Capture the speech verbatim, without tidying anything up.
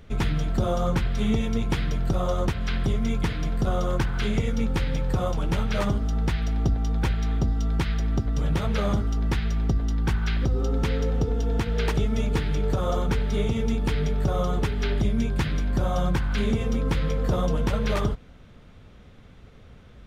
Gimme come, gimme, gimme come, gimme, gimme come, gimme, gimme come when I'm gone. When I'm gone. Gimme, gimme come, gimme, gimme come, gimme, gimme come, gimme, gimme come when I'm gone.